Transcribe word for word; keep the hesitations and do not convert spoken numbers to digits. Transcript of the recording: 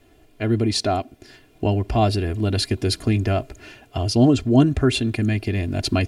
Everybody stop. While we're positive, let us get this cleaned up. Uh, as long as one person can make it in, that's my